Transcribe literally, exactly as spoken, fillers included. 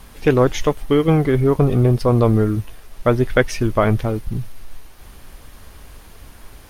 Viele Leuchtstoffröhren gehören in den Sondermüll, weil sie Quecksilber enthalten.